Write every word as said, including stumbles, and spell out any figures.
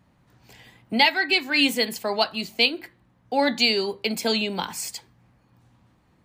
Never give reasons for what you think or do until you must.